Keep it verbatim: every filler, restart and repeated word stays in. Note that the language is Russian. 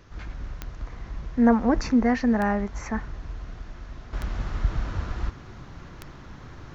Нам очень даже нравится.